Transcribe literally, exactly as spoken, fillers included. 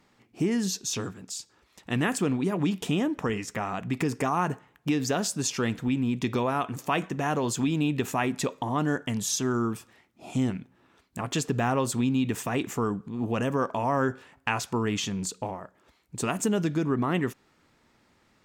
his servants. And that's when, we, yeah, we can praise God because God gives us the strength we need to go out and fight the battles we need to fight to honor and serve him. Not just the battles we need to fight for whatever our aspirations are. And so that's another good reminder.